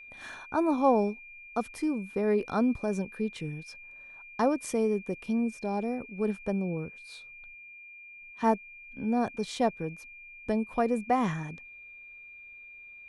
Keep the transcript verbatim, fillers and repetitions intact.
On the whole, of two very unpleasant creatures, I would say that the king's daughter would have been the worse, had not the shepherds been quite as bad.